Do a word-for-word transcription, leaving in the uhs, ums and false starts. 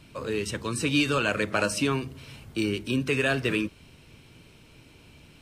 Eh, se ha conseguido la reparación eh, integral de veinte